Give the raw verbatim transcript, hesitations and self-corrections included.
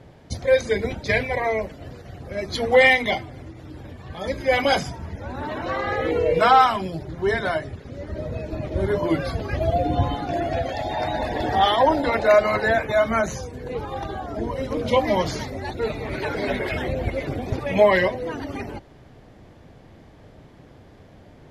President General uh, Chiwenga. Angiti yamas. Now, where I? Very good. Ah, undo dalo yamas. Chomos. Moyo.